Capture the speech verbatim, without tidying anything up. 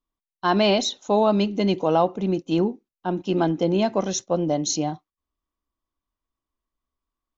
A més, fou amic de Nicolau Primitiu, amb qui mantenia correspondència.